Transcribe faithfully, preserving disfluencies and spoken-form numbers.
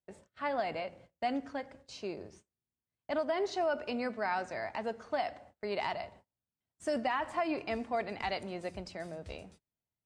highlight it, then click Choose. It'll then show up in your browser as a clip for you to edit. So that's how you import and edit music into your movie.